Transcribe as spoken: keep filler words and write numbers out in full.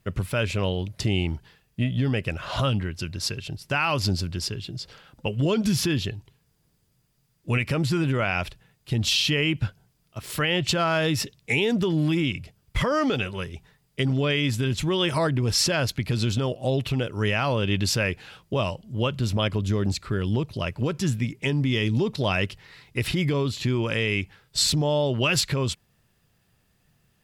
a professional team, you're making hundreds of decisions, thousands of decisions. But one decision, when it comes to the draft, can shape a franchise and the league permanently in ways that it's really hard to assess because there's no alternate reality to say, well, what does Michael Jordan's career look like? What does the N B A look like if he goes to a small West Coast